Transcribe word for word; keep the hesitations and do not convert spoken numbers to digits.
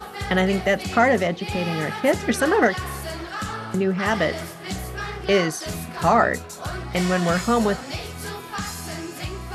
And I think that's part of educating our kids. For some of our new habits is hard. And when we're home with